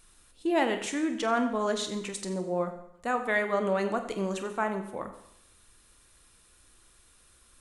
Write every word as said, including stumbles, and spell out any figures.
He had a true John Bullish interest in the war, without very well knowing what the English were fighting for.